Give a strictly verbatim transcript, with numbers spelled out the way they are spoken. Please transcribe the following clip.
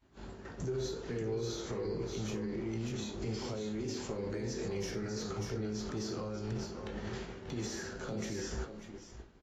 Those arose from inquiries, inquiries from banks and insurance companies based on these countries.